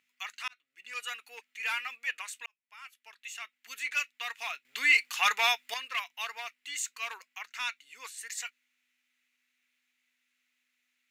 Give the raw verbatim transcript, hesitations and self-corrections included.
अर्थात् विनियोजनको तिरानब्बे दशमलव पाँच प्रतिशत पुँजीगत तर्फ दुई खर्ब पन्ध्र अर्ब तीस करोड अर्थात् यो शीर्षक